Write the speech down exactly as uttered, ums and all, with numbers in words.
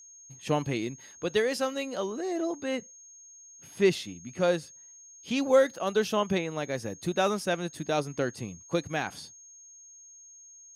Sean Payton, but there is something a little bit fishy because he worked under Sean Payton, like I said, two thousand seven to two thousand thirteen. Quick maths.